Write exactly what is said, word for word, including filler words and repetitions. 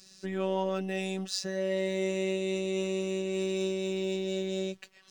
For your name's sake.